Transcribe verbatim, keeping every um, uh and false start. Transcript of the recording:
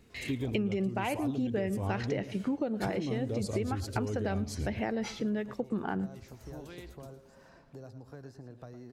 In den beiden Giebeln brachte er figurenreiche, die Seemacht Amsterdams verherrlichende Gruppen an.